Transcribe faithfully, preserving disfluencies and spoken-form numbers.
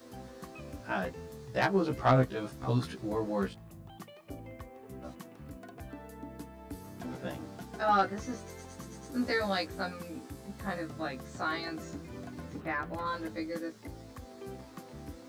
Uh, that was a product of post-World War thing. Oh, this is... Isn't there like some kind of like science decathlon to figure this?